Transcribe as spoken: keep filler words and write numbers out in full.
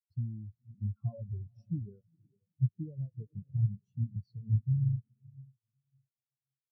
teams in college or cheer, I feel like they can kind of cheat and say, well,